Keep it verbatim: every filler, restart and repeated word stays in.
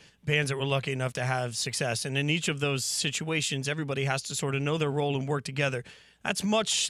bands that were lucky enough to have success. And in each of those situations, everybody has to sort of know their role and work together. That's much